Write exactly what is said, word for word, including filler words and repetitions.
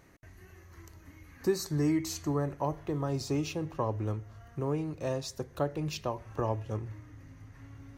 This leads to an optimization problem known as the cutting stock problem.